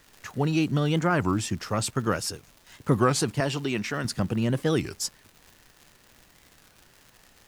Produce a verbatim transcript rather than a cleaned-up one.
twenty-eight million drivers who trust Progressive. Progressive Casualty Insurance Company and Affiliates.